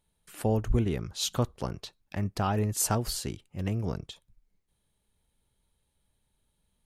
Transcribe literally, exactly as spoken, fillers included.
Fort William, Scotland, and died in Southsea in England.